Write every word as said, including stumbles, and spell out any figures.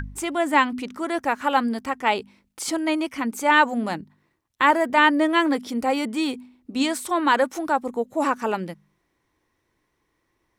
मोनसे मोजां फिटखौ रोखा खालामनो थाखाय थिसननायनि खान्थिया आबुंमोन, आरो दा नों आंनो खिन्थायो दि बेयो सम आरो फुंखाफोरखौ खहा खालामदों!